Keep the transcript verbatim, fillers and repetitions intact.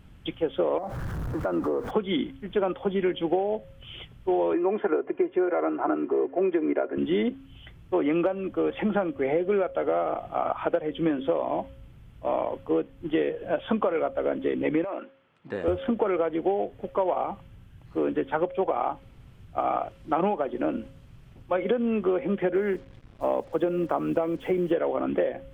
지켜서 일단 그 토지, 일정한 토지를 주고 또 농사를 어떻게 지으라는 하는 그 공정이라든지 또 연간 그 생산 계획을 갖다가 하달해 주면서 어 그 이제 성과를 갖다가 이제 내면은 네. 그 성과를 가지고 국가와 그 이제 작업조가 아 나누어 가지는 막 이런 그 형태를 어 보전 담당 책임제라고 하는데